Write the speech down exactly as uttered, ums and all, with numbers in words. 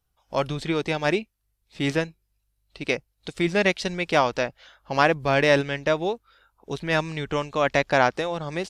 और दूसरी होती है हमारी फ्यूजन, ठीक है। तो फ्यूजन रिएक्शन में क्या होता है, हमारे बड़े एलिमेंट है वो, उसमें हम न्यूट्रॉन को अटैक कराते हैं और हमें